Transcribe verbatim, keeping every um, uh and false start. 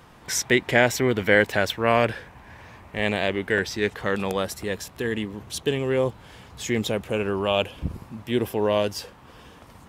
spate caster with a Veritas rod, and an Abu Garcia Cardinal S T X thirty spinning reel, Streamside Predator rod. Beautiful rods.